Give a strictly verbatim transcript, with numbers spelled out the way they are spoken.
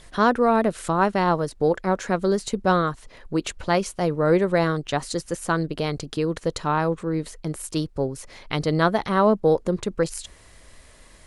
Hard ride of five hours brought our travellers to Bath, which place they rode around just as the sun began to gild the tiled roofs and steeples, and another hour brought them to Bristol.